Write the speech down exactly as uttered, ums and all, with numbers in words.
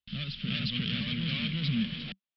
That was pretty, that was pretty avant-garde, wasn't it?